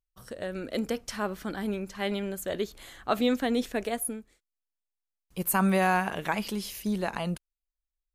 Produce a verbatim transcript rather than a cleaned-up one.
ähm, entdeckt habe von einigen Teilnehmern. Das werde ich auf jeden Fall nicht vergessen. Jetzt haben wir reichlich viele Eindrücke